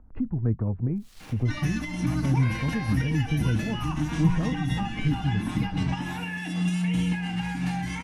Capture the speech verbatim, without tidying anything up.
People may of me for the sake and in front of me anything they want without taking a